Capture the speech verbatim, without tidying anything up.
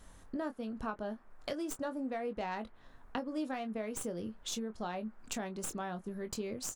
"Nothing, papa. At least nothing very bad. I believe I am very silly," she replied, trying to smile through her tears.